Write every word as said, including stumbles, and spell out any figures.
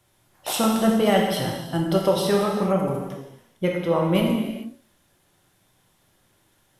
Són de peatge en tot el seu recorregut i actualment